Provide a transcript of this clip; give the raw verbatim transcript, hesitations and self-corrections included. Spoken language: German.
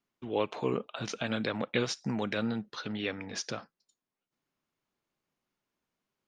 Walpole als einer der ersten modernen Premierminister.